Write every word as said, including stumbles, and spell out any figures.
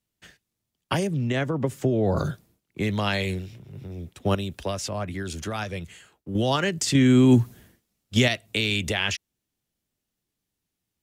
I have never before in my twenty plus odd years of driving wanted to get a dash